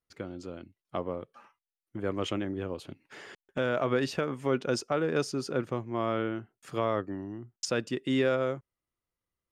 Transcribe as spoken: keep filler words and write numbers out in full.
Das kann nicht sein. Aber werden wir schon irgendwie herausfinden. Äh, aber ich wollte als allererstes einfach mal fragen, seid ihr eher